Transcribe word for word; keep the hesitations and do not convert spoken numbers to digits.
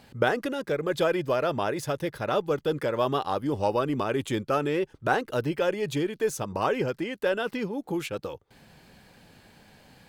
બેંકના કર્મચારી દ્વારા મારી સાથે ખરાબ વર્તન કરવામાં આવ્યું હોવાની મારી ચિંતાને બેંક અધિકારીએ જે રીતે સંભાળી હતી તેનાથી હું ખુશ હતો.